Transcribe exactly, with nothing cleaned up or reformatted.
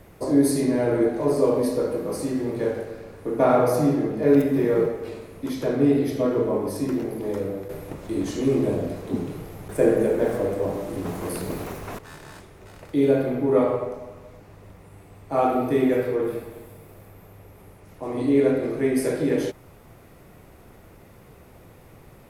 Az ő színe előtt azzal biztatjuk a szívünket, hogy bár a szívünk elítél, Isten mégis nagyobb a mi szívünknél, és mindent tud. Szerinted meghagyva imádkozzunk. Életünk Ura, áldunk Téged, hogy a mi életünk része kiesik.